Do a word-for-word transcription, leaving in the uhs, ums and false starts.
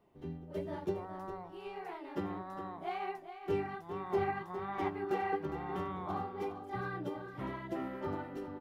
With a here and a there, here, there, everywhere. Old MacDonald had a farm.